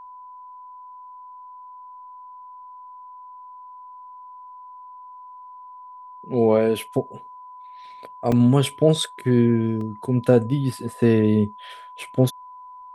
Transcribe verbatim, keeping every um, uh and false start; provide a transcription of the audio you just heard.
Ouais, je, pen- ah, moi je pense que, comme tu as dit, c'est, je pense